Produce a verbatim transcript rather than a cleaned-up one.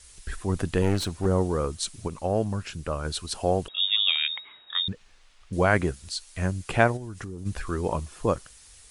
before the days of railroads when all merchandise was hauled on wagons and cattle were driven through on foot.